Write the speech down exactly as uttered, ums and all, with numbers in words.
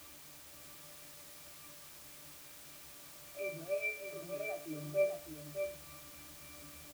Eso es, eso es, así es, así es.